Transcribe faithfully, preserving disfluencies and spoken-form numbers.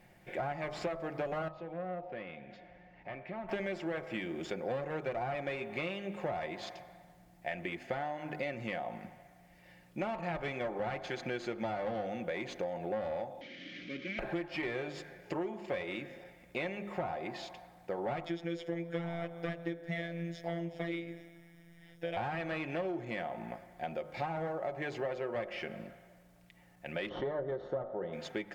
I have suffered the loss of all things, and count them as refuse, in order that I may gain Christ and be found in him, not having a righteousness of my own based on law, but that which is through faith in Christ, the righteousness from God that depends on faith, that I may know him and the power of his resurrection, and may share his sufferings, because